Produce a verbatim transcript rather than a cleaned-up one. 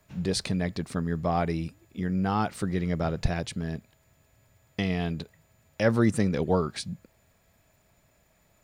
disconnected from your body. You're not forgetting about attachment, and everything that works